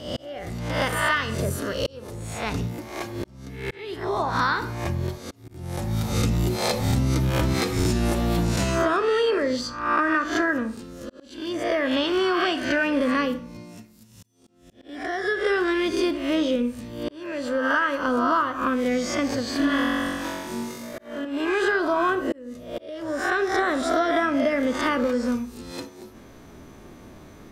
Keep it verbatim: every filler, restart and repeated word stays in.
Here, the scientists were able to say. Pretty cool, huh? Some lemurs are nocturnal, which means they are mainly awake during the night. Because of their limited vision, lemurs rely a lot on their sense of smell. When lemurs are low on food, they will sometimes slow down their metabolism.